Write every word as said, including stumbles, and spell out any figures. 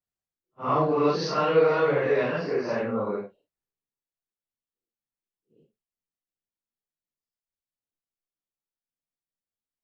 हाँ, बलोचिस्तान वगैरह बैठे गए ना, साइड में हो गए।